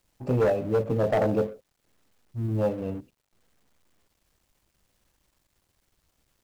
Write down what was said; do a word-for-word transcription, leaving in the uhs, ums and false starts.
Itu ya, dia punya target. Hmm, ya, ya.